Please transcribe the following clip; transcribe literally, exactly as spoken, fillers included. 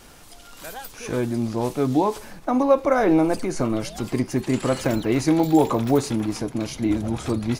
Еще один золотой блок. Там было правильно написано, что тридцать три процента. Если мы блоков восемьдесят нашли из двухсот